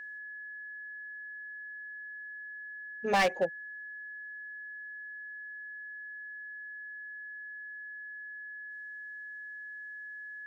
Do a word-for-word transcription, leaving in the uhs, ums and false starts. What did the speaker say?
Michael.